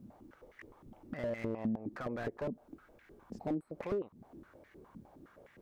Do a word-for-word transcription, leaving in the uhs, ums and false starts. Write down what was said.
and come back up, squeeze clean.